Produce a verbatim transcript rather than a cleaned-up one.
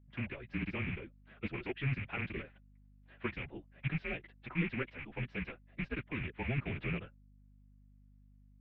tool guide to the design window, as well as options in the panel to the left. For example, you can select to create a rectangle from its center instead of pulling it from one corner to another.